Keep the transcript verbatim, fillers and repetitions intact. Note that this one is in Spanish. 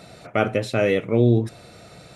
parte allá de Rusia